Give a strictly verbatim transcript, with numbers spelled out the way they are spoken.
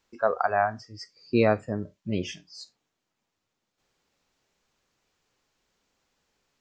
political alliances he attended nations.